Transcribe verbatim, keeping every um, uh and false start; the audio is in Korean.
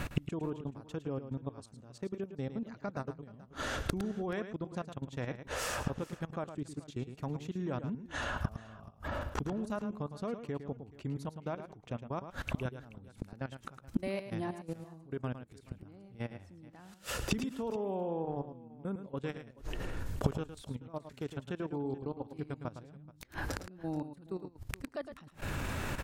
이쪽으로 지금 맞춰져 있는 것 같습니다. 세부적인 내용은 약간 다르고요. 두 후보의 부동산 정책 어떻게 평가할 수 있을지 경실련 부동산 건설 개혁본부 김성달 국장과 이야기 나누겠습니다. 안녕하십니까? 네, 네. 안녕하세요. 오랜만에 뵙겠습니다. 네, 예. 반갑습니다. 티비 토론은 어제 보셨습니까? 어떻게 전체적으로 어떻게 평가하세요? 뭐 저도 끝까지 봤어요.